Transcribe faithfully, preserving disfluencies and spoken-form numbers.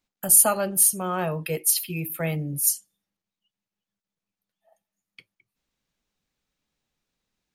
A sullen smile gets few friends.